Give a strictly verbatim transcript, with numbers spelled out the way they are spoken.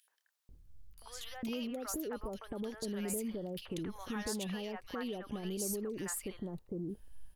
গুজৰাটী এই প্ৰস্তাৱক অনুমোদন জনাইছিল, কিন্তু মহাৰাষ্ট্ৰই ইয়াক মানি ল'বলৈ ইচ্ছুক নাছিল।